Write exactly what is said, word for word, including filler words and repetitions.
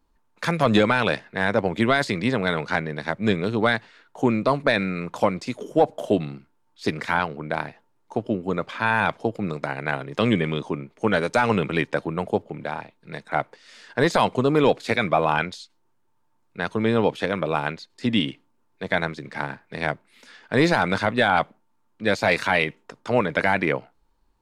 ขั้นตอนเยอะมากเลยนะแต่ผมคิดว่าสิ่งที่สำคัญสำคัญเนี่ยนะครับหนึ่งก็คือว่าคุณต้องเป็นคนที่ควบคุมสินค้าของคุณได้ควบคุมคุณภาพควบคุมต่างๆนานาเหล่านี้ต้องอยู่ในมือคุณคุณอาจจะจ้างคนอื่นผลิตแต่คุณต้องควบคุมได้นะครับอันที่สองคุณต้องมีระบบเช็คแอนด์บาลานซ์นะคุณมีระบบเช็คแอนด์บาลานซ์ที่ดีในการทำสินค้านะครับอันที่สามนะครับอย่าอย่าใส่ไข่ทั้งหมดในตะกร้าเดียว